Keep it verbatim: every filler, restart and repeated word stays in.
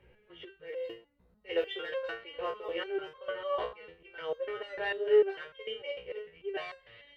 وجود سلکشن محصولات آیان رو کنه، آبیاری منابع رو در بر داره و همچنین گرفتگی و